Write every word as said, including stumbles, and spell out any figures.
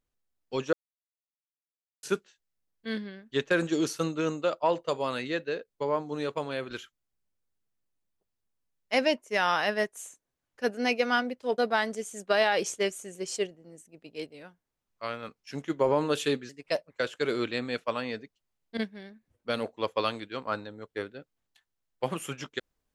Ocağı ısıt. Hı hı. Yeterince ısındığında al tabağına ye de babam bunu yapamayabilir. Evet ya, evet. Kadın egemen bir toplumda bence siz bayağı işlevsizleşirdiniz gibi geliyor. Aynen. Çünkü babamla şey biz birka- birkaç kere öğle yemeği falan yedik. Hı hı. Ben okula falan gidiyorum. Annem yok evde. Babam sucuk